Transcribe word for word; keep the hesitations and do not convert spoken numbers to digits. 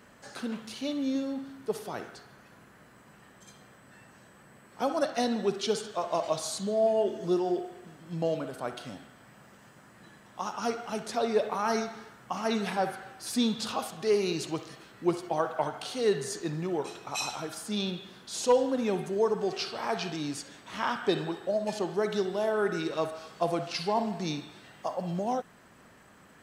Continue the fight. I want to end with just a, a, a small little moment, if I can. I, I, I tell you, I, I have seen tough days with, with our, our kids in Newark. I, I've seen so many avoidable tragedies happen with almost a regularity of, of a drumbeat, a mark.